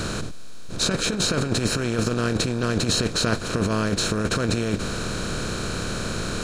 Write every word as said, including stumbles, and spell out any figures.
Section seventy-three of the nineteen ninety-six Act provides for a twenty-eight